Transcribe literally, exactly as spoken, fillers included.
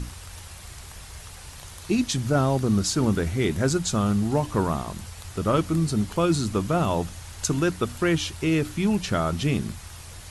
Each valve in the cylinder head has its own rocker arm that opens and closes the valve to let the fresh air fuel charge in.